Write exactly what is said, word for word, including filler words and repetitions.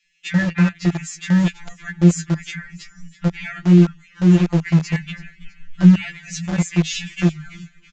Turn activists turning over this returned, apparently a political contender. A man whose voice had shifted.